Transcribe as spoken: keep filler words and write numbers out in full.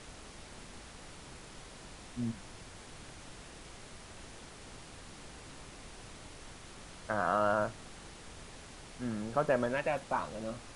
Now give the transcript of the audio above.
อืมอ่าอืมเข้าใจมันน่าจะต่างกันเนาะ